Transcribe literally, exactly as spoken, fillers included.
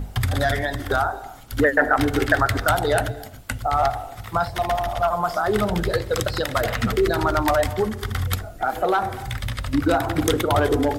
penyaringan juga, ya yang kami berikan masukan ya. Uh, mas nama, nama Mas Ayu memiliki elektabilitas yang baik, tapi nama-nama lain pun uh, telah juga diberikan oleh Demokrat.